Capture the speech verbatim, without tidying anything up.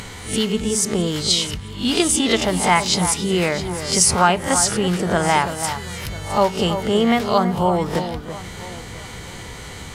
C V T's page. You can see the transactions here. Just swipe the screen to the left. Okay, payment on hold.